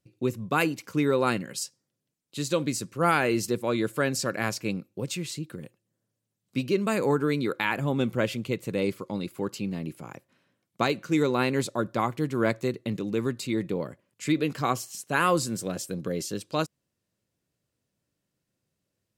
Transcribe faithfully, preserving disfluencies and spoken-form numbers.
with Bite clear aligners. Just don't be surprised if all your friends start asking, what's your secret? Begin by ordering your at-home impression kit today for only fourteen ninety-five. Bite clear aligners are doctor-directed and delivered to your door. Treatment costs thousands less than braces, plus